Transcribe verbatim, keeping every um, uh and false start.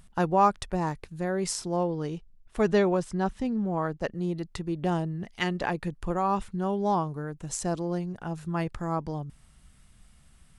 I walked back very slowly, for there was nothing more that needed to be done, and I could put off no longer the settling of my problem.